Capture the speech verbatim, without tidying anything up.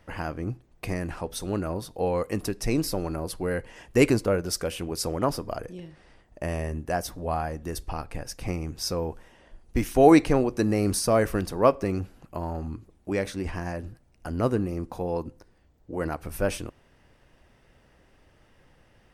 having can help someone else or entertain someone else where they can start a discussion with someone else about it. Yeah. And that's why this podcast came. So before we came up with the name Sorry for Interrupting, um, we actually had another name called We're Not Professional.